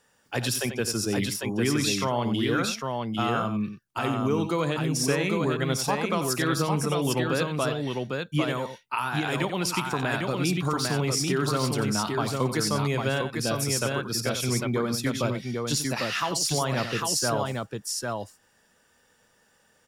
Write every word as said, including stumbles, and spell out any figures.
I just, I just think, think this is a just think really, is a strong really year. strong year. Um, I will go ahead and say we're going to talk about scare zones in a little bit, but a little bit. You know, I, I don't want to speak for Matt, but me personally, scare zones are not my focus on the event. That's a separate discussion we can go into. But just the house lineup itself.